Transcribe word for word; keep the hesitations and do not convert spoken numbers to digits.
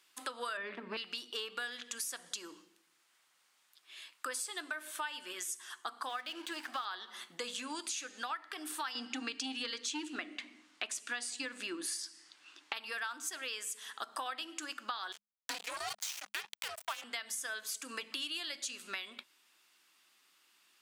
the world will be able to subdue. Question number five is, according to Iqbal, the youth should not confine to material achievement. Express your views. And your answer is, according to Iqbal, the youth should not confine themselves to material achievement.